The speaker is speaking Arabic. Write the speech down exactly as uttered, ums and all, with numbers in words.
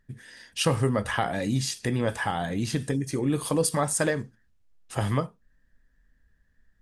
شهر ما تحققيش، التاني ما تحققيش، التالت يقول لك خلاص مع السلامة. فاهمة؟